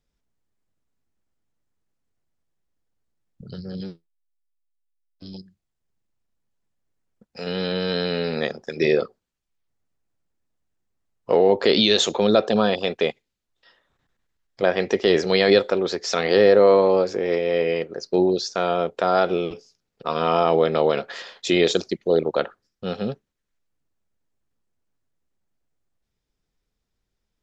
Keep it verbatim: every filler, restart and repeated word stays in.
Mm, mm, entendido. Ok, ¿y eso cómo es la tema de gente? La gente que es muy abierta a los extranjeros, eh, les gusta, tal. Ah, bueno, bueno. Sí, es el tipo de lugar. Ujú.